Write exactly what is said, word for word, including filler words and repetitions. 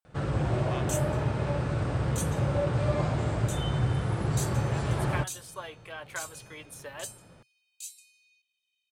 It's kind of just like uh, Travis Green said.